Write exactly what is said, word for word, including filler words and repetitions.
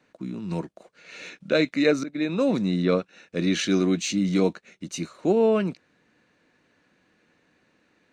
норку. «Дай-ка я загляну в нее», — решил ручеек, и тихонько